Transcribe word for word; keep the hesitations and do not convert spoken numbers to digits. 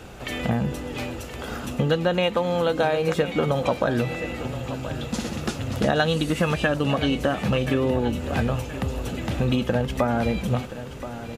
Ayan. Ang ganda na itong lagay ni Sir Flo nung kapal, oh. Kaya lang hindi ko siya masyado makita. Medyo, ano, hindi transparent, no?